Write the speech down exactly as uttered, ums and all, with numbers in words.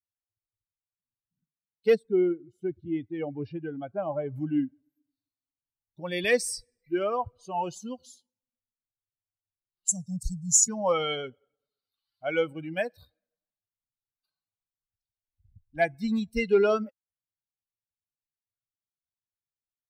Qu'est-ce que ceux qui étaient embauchés dès le matin auraient voulu? Qu'on les laisse dehors, sans ressources, sans contribution euh, à l'œuvre du Maître? La dignité de l'homme